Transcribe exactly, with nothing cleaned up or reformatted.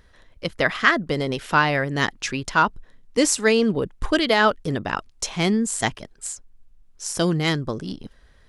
If there had been any fire in that treetop, this rain would put it out in about ten seconds. So Nan believed.